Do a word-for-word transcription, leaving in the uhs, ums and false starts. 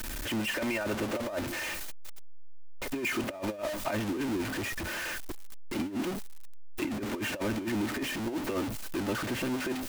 ritmo de caminhada do trabalho. Eu escutava as duas músicas indo e depois estava as duas músicas voltando. Eu não escutei essas músicas